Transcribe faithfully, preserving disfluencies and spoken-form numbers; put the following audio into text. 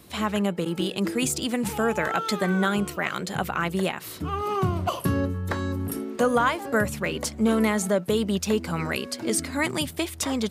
Having a baby increased even further up to the ninth round of I V F. The live birth rate, known as the baby take-home rate, is currently fifteen to